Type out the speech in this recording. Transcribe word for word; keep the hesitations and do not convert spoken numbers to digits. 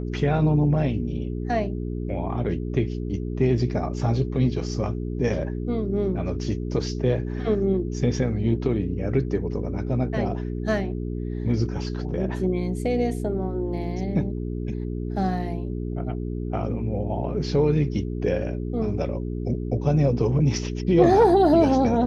ピアノの前に、はい、もうある一定、一定時間さんじゅっぷん以上座って、うんうん、あのじっとして、うんうん、先生の言う通りにやるっていうことがなかなか難しくて、はいはい、いちねん生ですもんねはいあのもう正直言って、うん、なんだろう お, お金をドブに捨ててるような気がして